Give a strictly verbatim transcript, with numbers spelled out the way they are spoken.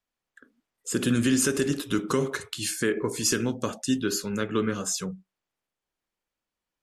C'est une ville-satellite de Cork qui fait officiellement partie de son agglomération.